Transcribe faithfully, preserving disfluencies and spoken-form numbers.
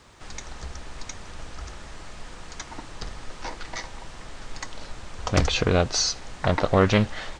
Make sure that's at the origin.